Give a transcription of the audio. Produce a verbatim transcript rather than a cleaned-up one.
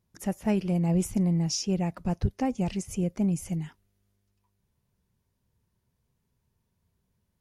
Bultzatzaileen abizenen hasierak batuta jarri zieten izena.